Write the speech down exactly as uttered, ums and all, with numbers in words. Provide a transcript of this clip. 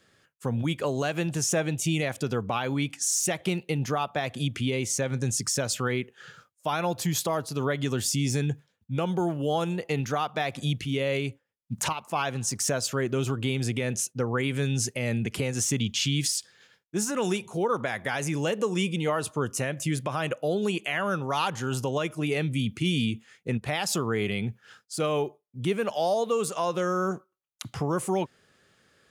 from week eleven to seventeen after their bye week, second in drop back E P A, seventh in success rate. Final two starts of the regular season, number one in drop back E P A, top five in success rate. Those were games against the Ravens and the Kansas City Chiefs. This is an elite quarterback, guys. He led the league in yards per attempt. He was behind only Aaron Rodgers, the likely M V P, in passer rating. So given all those other peripheral